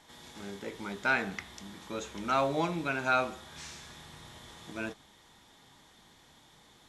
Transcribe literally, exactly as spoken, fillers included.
I'm gonna take my time, because from now on I'm gonna have I'm gonna